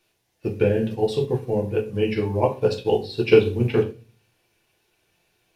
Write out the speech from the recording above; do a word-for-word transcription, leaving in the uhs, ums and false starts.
The band also performed at major rock festivals such as Winter